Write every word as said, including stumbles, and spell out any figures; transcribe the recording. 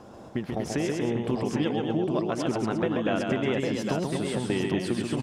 Les Français ont aujourd'hui recours à ce que l'on appelle la téléassistance. Ce sont des solutions